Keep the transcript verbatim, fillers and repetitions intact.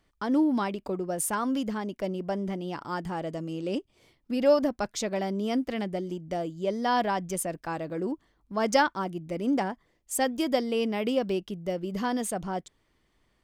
ಅನುವು ಮಾಡಿಕೊಡುವ ಸಾಂವಿಧಾನಿಕ ನಿಬಂಧನೆಯ ಆಧಾರದ ಮೇಲೆ ವಿರೋಧ ಪಕ್ಷಗಳ ನಿಯಂತ್ರಣದಲ್ಲಿದ್ದ ಎಲ್ಲಾ ರಾಜ್ಯ ಸರ್ಕಾರಗಳು ವಜಾ ಆಗಿದ್ದರಿಂದ ಸದ್ಯದಲ್ಲೇ ನಡೆಯಬೇಕಿದ್ದ ವಿಧಾನಸಭಾ